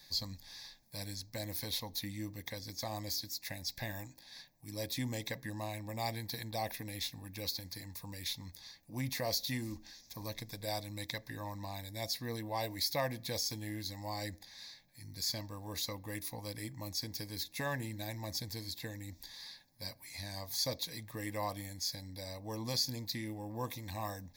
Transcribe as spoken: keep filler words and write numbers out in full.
that is beneficial to you because it's honest, it's transparent. We let you make up your mind. We're not into indoctrination. We're just into information. We trust you to look at the data and make up your own mind. And that's really why we started Just the News and why in December we're so grateful that eight months into this journey, nine months into this journey, that we have such a great audience. And uh, we're listening to you. We're working hard